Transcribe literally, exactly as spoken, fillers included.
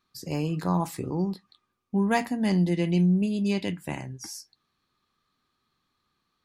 A. Garfield, who recommended an immediate advance.